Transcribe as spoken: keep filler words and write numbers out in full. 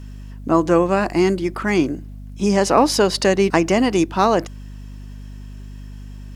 Moldova, and Ukraine. He has also studied identity politics